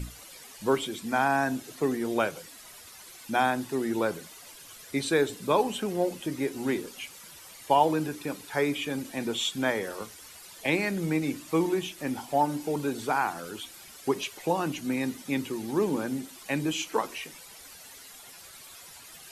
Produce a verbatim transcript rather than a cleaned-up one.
verses nine through eleven. nine through eleven. He says, those who want to get rich fall into temptation and a snare, and many foolish and harmful desires, which plunge men into ruin and destruction.